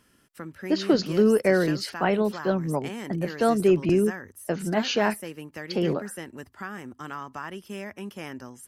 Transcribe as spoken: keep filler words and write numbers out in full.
This was Lou Ayres' final film role and the film debut of Meshach Taylor. With Prime on all body care and candles.